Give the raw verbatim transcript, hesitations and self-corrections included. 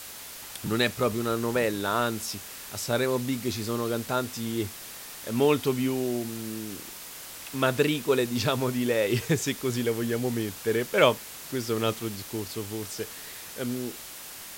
non è proprio una novella, anzi a Sanremo Big ci sono cantanti molto più mh, matricole, diciamo, di lei, se così la vogliamo mettere, però questo è un altro discorso forse. Um,